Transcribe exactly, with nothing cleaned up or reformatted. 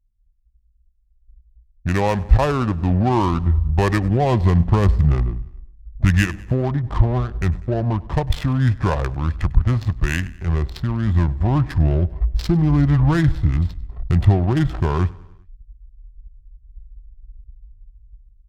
You know, I'm tired of the word, but it was unprecedented. To get forty current and former Cup Series drivers to participate in a series of virtual, simulated races until race cars